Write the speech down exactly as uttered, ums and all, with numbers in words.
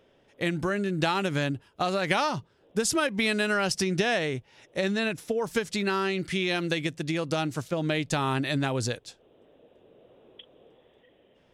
and Brendan Donovan, I was like, oh, this might be an interesting day. And then at four fifty-nine p.m., they get the deal done for Phil Maton, and that was it.